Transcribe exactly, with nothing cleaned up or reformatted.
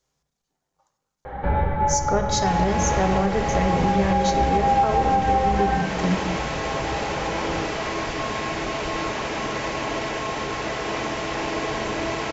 Scott Chavez ermordet seine indianische Ehefrau und ihren Geliebten.